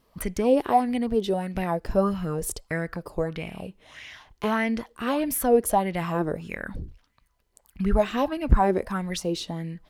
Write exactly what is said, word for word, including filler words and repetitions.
Today, I am going to be joined by our co-host, Erica Corday, and I am so excited to have her here. We were having a private conversation